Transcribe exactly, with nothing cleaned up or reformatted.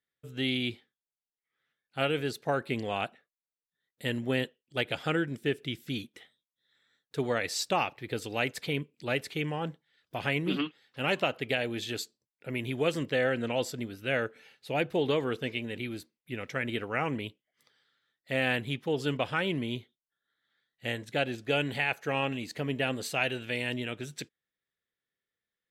the out of his parking lot and went like one hundred fifty feet to where I stopped because the lights came lights came on behind me. Mm-hmm. And I thought the guy was just, I mean, he wasn't there. And then all of a sudden he was there. So I pulled over thinking that he was, you know, trying to get around me. And he pulls in behind me and he's got his gun half drawn and he's coming down the side of the van, you know, because it's a